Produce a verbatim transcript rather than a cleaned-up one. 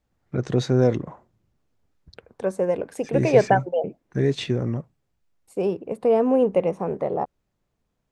retrocederlo. Retrocederlo. Sí, creo Sí, que sí, yo sí. también. Estaría chido, ¿no? Sí, estaría muy interesante la